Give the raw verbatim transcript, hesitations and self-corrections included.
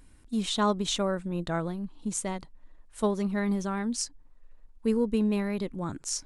"You shall be sure of me, darling," he said, folding her in his arms. "We will be married at once."